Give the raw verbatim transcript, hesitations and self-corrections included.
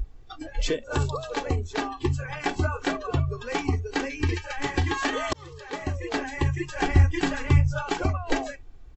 Check.